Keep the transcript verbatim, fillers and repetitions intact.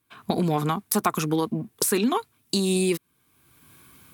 умовно. Це також було сильно. І